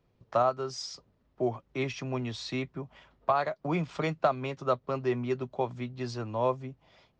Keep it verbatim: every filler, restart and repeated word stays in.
por este município para o enfrentamento da pandemia do covid dezenove